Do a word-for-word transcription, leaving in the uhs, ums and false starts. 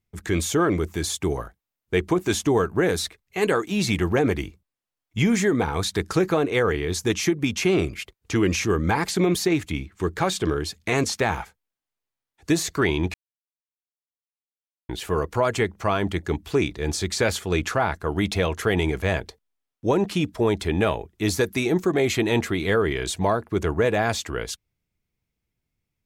of concern with this store. They put the store at risk and are easy to remedy. Use your mouse to click on areas that should be changed to ensure maximum safety for customers and staff. This screen for a project primed to complete and successfully track a retail training event. One key point to note is that the information entry areas marked with a red asterisk